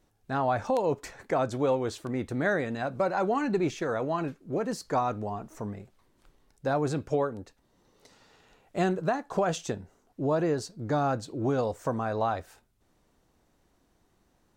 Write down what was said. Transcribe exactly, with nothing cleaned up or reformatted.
Now, I hoped God's will was for me to marry Annette, but I wanted to be sure. I wanted, what does God want for me? That was important. And that question, what is God's will for my life?